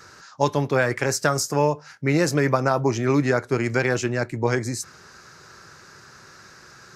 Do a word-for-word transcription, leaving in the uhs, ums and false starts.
O tomto je aj kresťanstvo. My nie sme iba nábožní ľudia, ktorí veria, že nejaký Boh existuje.